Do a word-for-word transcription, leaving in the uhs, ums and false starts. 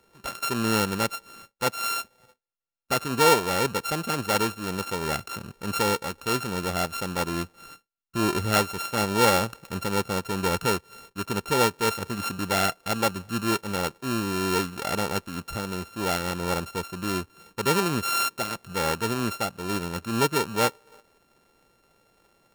in the end, and that's, that's, that can go away, but sometimes that is the initial reaction. And so occasionally we'll have somebody who has a strong will, and somebody will come up to and be like, hey, you're going to kill like this, I think you should do that, I'd love to do it, and they're like, ooh, I don't like that you tell me who I am and what I'm supposed to do. But it doesn't even stop there, it doesn't even stop believing. If you look at what